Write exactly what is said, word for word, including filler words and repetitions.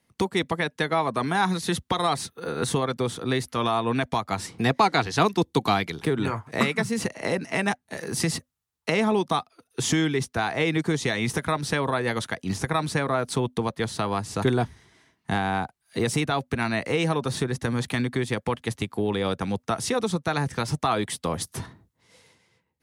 tukipakettia kaavataan. Meidän siis paras suoritus listoilla on ollut Nepa kahdeksan. Nepa kahdeksan, se on tuttu kaikille. Kyllä. Joo. Eikä siis, en, en, siis ei haluta syyllistää, ei nykyisiä Instagram-seuraajia, koska Instagram-seuraajat suuttuvat jossain vaiheessa. Kyllä. Ää, ja siitä oppinaan ei haluta syyllistää myöskään nykyisiä podcastikuulijoita, mutta sijoitus on tällä hetkellä sata yksitoista.